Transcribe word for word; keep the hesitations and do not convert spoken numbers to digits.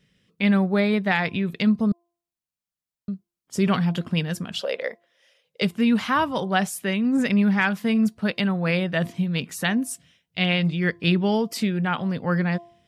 in a way that you've implemented so you don't have to clean as much later. If you have less things and you have things put in a way that they make sense and you're able to not only organize